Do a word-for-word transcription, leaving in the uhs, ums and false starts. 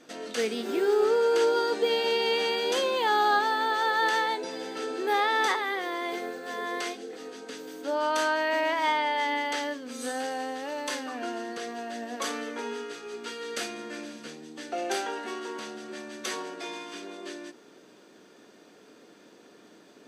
but you'll be on my mind forever.